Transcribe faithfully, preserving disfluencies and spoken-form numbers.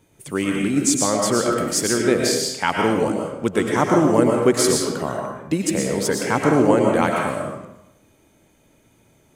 Three lead sponsor of Consider This, Capital One, with the Capital One Quicksilver Card. Details at Capital One dot com.